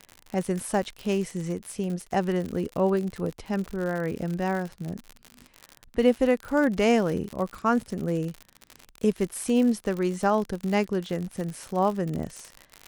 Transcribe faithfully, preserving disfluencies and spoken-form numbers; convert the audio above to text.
as in such cases it seems evidently owing to a temporary embarrassment. But if it occur daily or constantly, if it seems the result of negligence and slovenliness,